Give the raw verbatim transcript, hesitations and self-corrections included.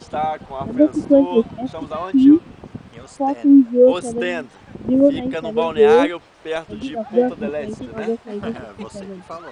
Está com a Fresco, estamos aonde, Gil? Em Ostenda. Ostenda. Fica no balneário perto de Punta del Este, né? Você que falou.